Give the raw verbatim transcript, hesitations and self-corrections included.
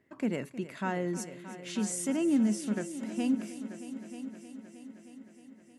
because she's sitting in this sort of pink